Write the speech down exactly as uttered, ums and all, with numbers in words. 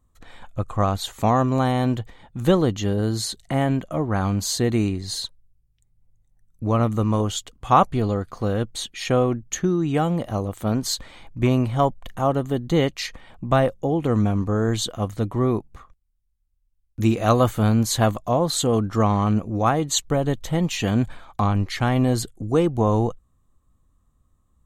across farmland, villages, and around cities. One of the most popular clips showed two young elephants being helped out of a ditch by older members of the group. The elephants have also drawn widespread attention on China's Weibo